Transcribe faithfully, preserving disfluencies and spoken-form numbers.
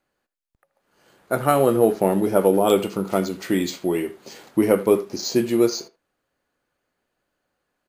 At Highland Hill Farm, we have a lot of different kinds of trees for you. We have both deciduous